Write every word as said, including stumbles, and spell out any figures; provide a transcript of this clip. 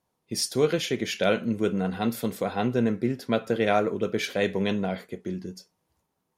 Historische Gestalten wurden anhand von vorhandenem Bildmaterial oder Beschreibungen nachgebildet.